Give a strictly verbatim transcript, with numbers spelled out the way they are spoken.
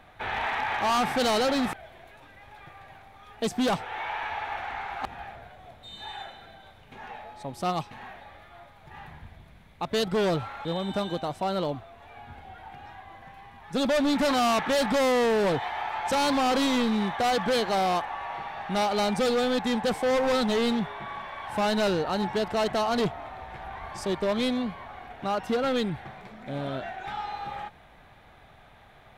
啊，飞了，那个 S P 啊，受傷啊！啊 ，bad goal， yung mamintang ko ta final om. Jadi mamintang ah bad goal. Chan Marin tie break ah na lanjoi wai team te four one in final ani pet kai ta ani. Sei tongin na thianamin